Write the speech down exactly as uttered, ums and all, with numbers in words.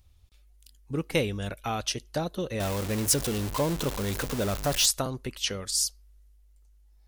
Bruckheimer ha accettato e ha organizzato un incontro con il capo della Touchstone Pictures.